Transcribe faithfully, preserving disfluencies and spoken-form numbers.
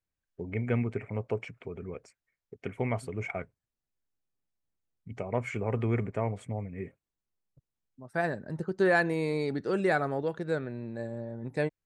وتجيب جنبه تليفونات تاتش بتوع دلوقتي، التليفون ما يحصلوش حاجه. ما تعرفش الهاردوير بتاعه مصنوع من ايه. ما فعلا انت كنت يعني بتقول لي على موضوع كده من من كام